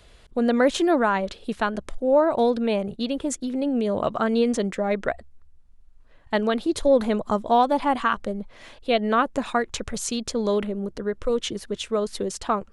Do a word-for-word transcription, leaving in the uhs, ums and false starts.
When the merchant arrived, he found the poor old man eating his evening meal of onions and dry bread. And when he told him of all that had happened, he had not the heart to proceed to load him with the reproaches which rose to his tongue.